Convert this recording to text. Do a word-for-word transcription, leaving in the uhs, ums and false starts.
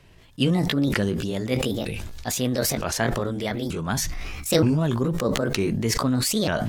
y una túnica de piel de tigre. Haciéndose pasar por un diablillo más, se unió al grupo porque desconocía